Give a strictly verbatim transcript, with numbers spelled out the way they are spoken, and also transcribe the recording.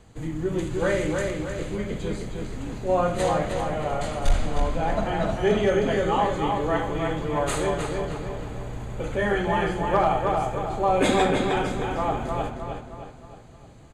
It'd be really great if we could just plug like uh, you know, that kind of video technology directly into our business. But therein lies the rub. It's the flooding and that's the problem.